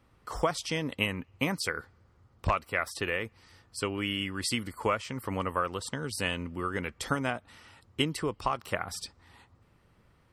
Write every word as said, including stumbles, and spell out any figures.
question and answer podcast today. So we received a question from one of our listeners, and we're going to turn that into a podcast.